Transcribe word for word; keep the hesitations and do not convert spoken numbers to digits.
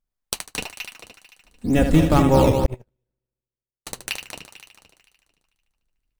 Nyathi pango